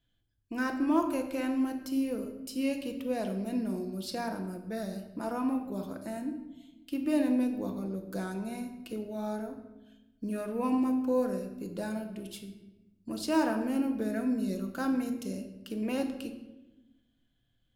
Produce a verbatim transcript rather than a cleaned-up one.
Ngat mo keken ma tiyo tye ki twero me nongo mucara maber ma romo gwoko en ki bene me gwoko lugange ki woro nyo rwom mapore pi dano ducu. Mucara meno bene omyero ka mitte ki med ki